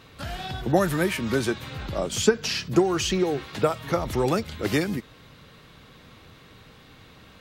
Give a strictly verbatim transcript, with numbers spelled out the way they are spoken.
For more information, visit uh, cinch door seal dot com. For a link, again, you